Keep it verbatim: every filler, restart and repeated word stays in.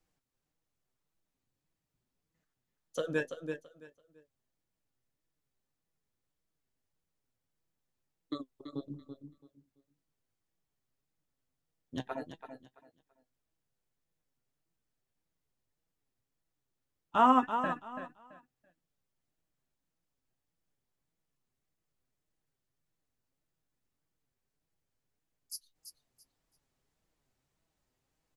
Tabii, tabii, tabii, tabii. Hı, hı, hı, hı. Yani, aa, evet.